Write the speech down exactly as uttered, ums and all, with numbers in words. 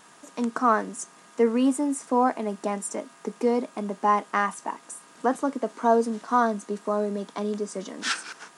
And cons, the reasons for and against it, the good and the bad aspects. Let's look at the pros and cons before we make any decisions.